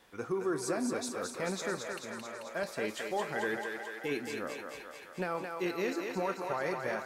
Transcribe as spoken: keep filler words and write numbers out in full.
The Hoover Zen Whisper canister vacuum S H four hundred eighty. Now, it is a more quiet vacuum